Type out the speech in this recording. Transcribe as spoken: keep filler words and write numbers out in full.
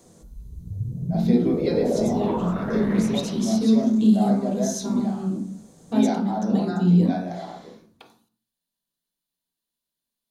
La ferrovia del settentrione esercício e agora são basicamente meio-dia.